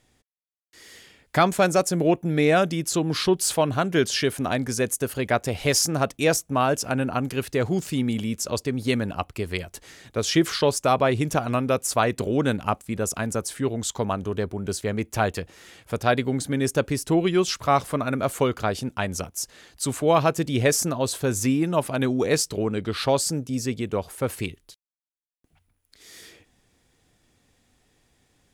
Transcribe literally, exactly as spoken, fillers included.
Kampfeinsatz im Roten Meer. Die zum Schutz von Handelsschiffen eingesetzte Fregatte Hessen hat erstmals einen Angriff der Houthi-Miliz aus dem Jemen abgewehrt. Das Schiff schoss dabei hintereinander zwei Drohnen ab, wie das Einsatzführungskommando der Bundeswehr mitteilte. Verteidigungsminister Pistorius sprach von einem erfolgreichen Einsatz. Zuvor hatte die Hessen aus Versehen auf eine U S-Drohne geschossen, diese jedoch verfehlt.